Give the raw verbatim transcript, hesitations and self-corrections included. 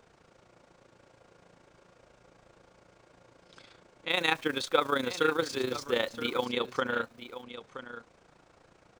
And after discovering the and services discovering that the, services the O'Neill printer, the O'Neill printer